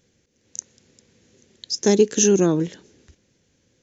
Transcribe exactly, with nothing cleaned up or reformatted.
старик и журавль